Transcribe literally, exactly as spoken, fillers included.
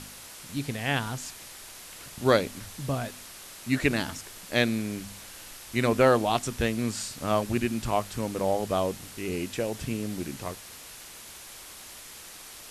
you can ask. Right. But you can ask. And, you know, there are lots of things. Uh, we didn't talk to him at all about the A H L team. We didn't talk